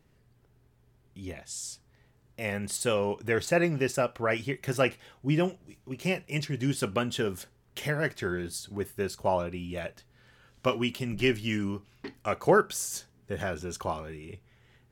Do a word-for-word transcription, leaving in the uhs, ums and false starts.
Yes. And so they're setting this up right here because, like, we don't, we can't introduce a bunch of characters with this quality yet, but we can give you a corpse that has this quality.